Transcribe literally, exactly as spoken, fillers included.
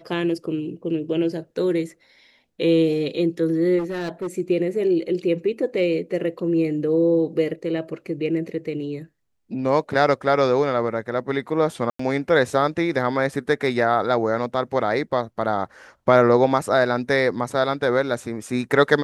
bacanos, con, con muy buenos actores. Eh, entonces, ah, pues si tienes el, el tiempito, te, te recomiendo vértela porque es bien entretenida. No, claro, claro, de una. La verdad que la película suena muy interesante y déjame decirte que ya la voy a anotar por ahí pa- para, para luego más adelante, más adelante verla. Sí, sí, creo que me